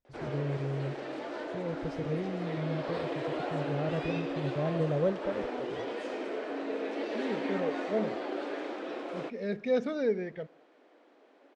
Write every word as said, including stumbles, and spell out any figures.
P C R I, que ahora tienen que darle la vuelta a esto. Sí, pero bueno, es que, es que eso de, de